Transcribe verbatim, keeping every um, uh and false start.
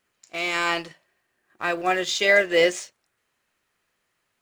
and I want to share this